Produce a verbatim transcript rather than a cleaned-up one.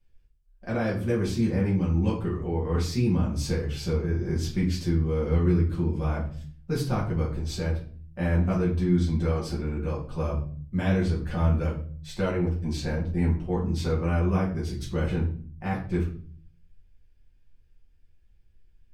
And I've never seen anyone look or, or, or seem unsafe, so it, it speaks to a, a really cool vibe. Let's talk about consent and other do's and don'ts at an adult club. Matters of conduct, starting with consent, the importance of, and I like this expression, active